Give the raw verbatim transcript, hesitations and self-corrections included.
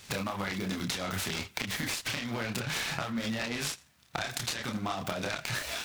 they're not very good with geography. Can you explain where the Armenia is? I have to check on the map by that.